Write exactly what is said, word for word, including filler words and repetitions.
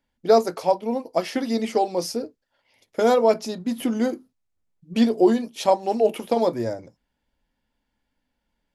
biraz da kadronun aşırı geniş olması Fenerbahçe'yi bir türlü bir oyun şablonuna oturtamadı yani.